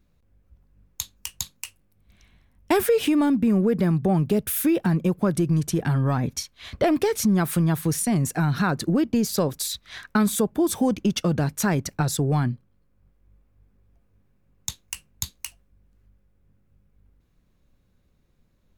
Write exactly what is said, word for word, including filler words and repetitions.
Every human being wey dem born get free and equal dignity and right. Dem get nyafu-nyafu sense and heart wey dey soft and suppose hold each other tight as one.